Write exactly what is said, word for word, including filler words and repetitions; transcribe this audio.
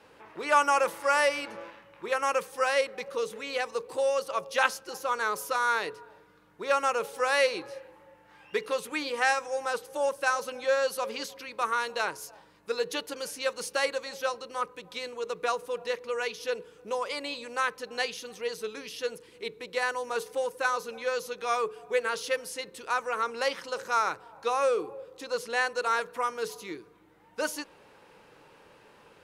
We are not afraid. We are not afraid because we have the cause of justice on our side. We are not afraid because we have almost four thousand years of history behind us. The legitimacy of the State of Israel did not begin with the Balfour Declaration nor any United Nations resolutions. It began almost four thousand years ago when Hashem said to Abraham, Lech lecha, go to this land that I have promised you. This is